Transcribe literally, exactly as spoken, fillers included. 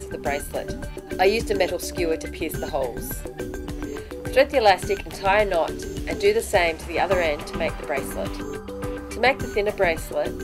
the bracelet. I used a metal skewer to pierce the holes. Thread the elastic and tie a knot, and do the same to the other end to make the bracelet. To make the thinner bracelet,